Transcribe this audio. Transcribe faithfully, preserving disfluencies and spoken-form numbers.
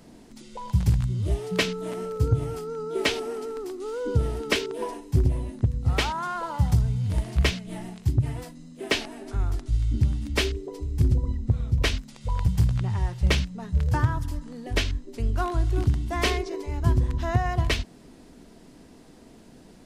Been going through things you never heard of.